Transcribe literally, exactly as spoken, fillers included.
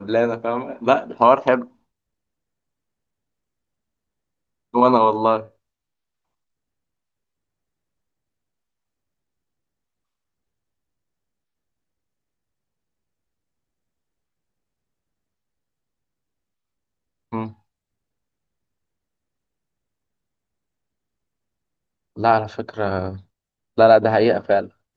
لا انا فاهم، لا الحوار حلو. وانا والله. مم. لا على فكرة، لا لا ده حقيقة فعلا.